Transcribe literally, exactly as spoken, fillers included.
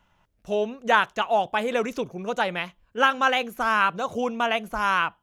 ผมอยากจะออกไปให้เร็วที่สุดคุณเข้าใจไหมรังแมลงสาบนะคุณแมลงสาบ